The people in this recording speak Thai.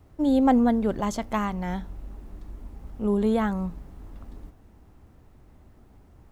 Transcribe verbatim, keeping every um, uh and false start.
นี้มันวันหยุดราชการนะรู้หรือยัง